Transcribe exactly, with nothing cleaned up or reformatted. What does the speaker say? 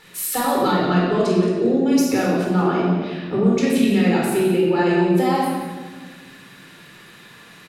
Felt like my body would almost go offline. I wonder if you know that feeling where you're there